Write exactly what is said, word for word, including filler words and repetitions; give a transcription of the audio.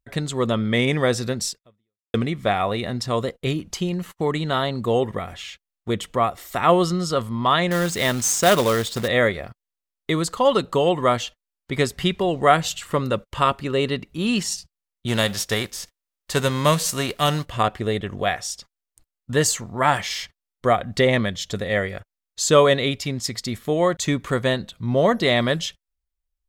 Americans were the main residents of the Yosemite Valley until the eighteen forty-nine gold rush, which brought thousands of miners and settlers to the area. It was called a gold rush because people rushed from the populated East United States to the mostly unpopulated West. This rush brought damage to the area. So in eighteen sixty-four, to prevent more damage,